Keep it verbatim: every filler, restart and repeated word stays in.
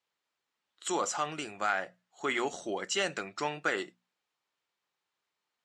座舱另外会有火箭等装备。